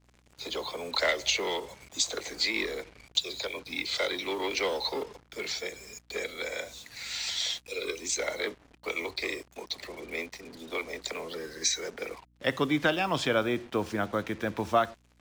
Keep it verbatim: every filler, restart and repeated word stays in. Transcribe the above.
che giocano un calcio di strategie, cercano di fare il loro gioco per, per realizzare quello che molto probabilmente individualmente non realizzerebbero. Ecco, di Italiano si era detto fino a qualche tempo fa